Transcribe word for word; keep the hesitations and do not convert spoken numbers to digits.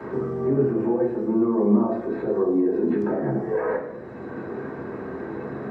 He was the voice of Minoru Mouse for several years in Japan.